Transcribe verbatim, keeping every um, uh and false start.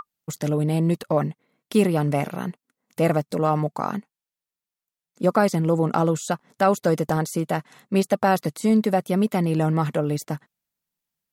keskusteluineen nyt on, kirjan verran. Tervetuloa mukaan. Jokaisen luvun alussa taustoitetaan sitä, mistä päästöt syntyvät ja mitä niille on mahdollista